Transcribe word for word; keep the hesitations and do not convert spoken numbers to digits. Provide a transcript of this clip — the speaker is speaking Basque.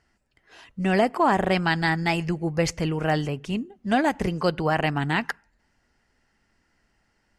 Nolako harremana nahi dugu beste lurraldeekin? Nola trinkotu harremanak?